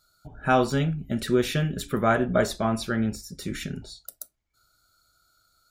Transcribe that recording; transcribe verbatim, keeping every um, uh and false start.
Housing and tuition is provided by sponsoring institutions.